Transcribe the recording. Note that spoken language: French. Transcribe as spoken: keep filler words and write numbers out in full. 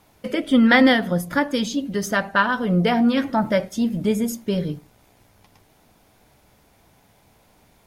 C'était une manœuvre stratégique de sa part, une dernière tentative désespérée.